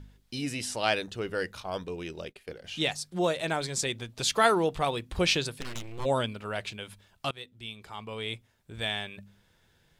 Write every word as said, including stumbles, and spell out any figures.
easy slide into a very combo-y like finish. Yes. Well, and I was going to say that the Scry rule probably pushes Affinity more in the direction of, of it being combo-y than